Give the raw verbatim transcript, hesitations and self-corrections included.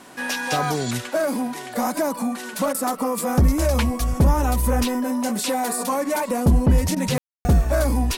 Taboom. Ehu, kakaku, but I confirm me. Ehu, while I'm framing and I'm shares. Boy, I don't move it in the